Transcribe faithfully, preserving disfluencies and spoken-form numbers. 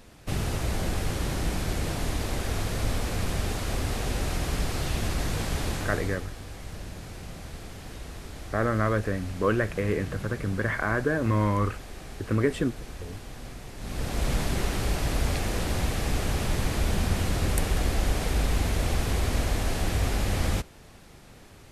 على الإجابة. تعالى نلعبها تاني. بقول لك ايه، انت فاتك امبارح قاعدة نار. انت ما جيتش امبارح.